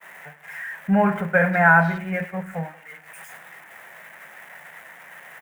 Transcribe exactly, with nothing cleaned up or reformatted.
molto permeabili e profondi.